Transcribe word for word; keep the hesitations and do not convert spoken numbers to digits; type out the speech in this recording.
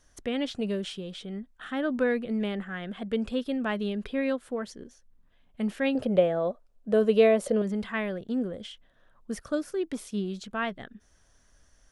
Spanish negotiation, Heidelberg and Mannheim had been taken by the imperial forces, and Frankendale, though the garrison was entirely English, was closely besieged by them.